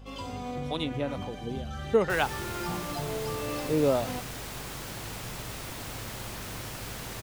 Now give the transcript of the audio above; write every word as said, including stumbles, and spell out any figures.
红景天的口服液，是不是啊？这个。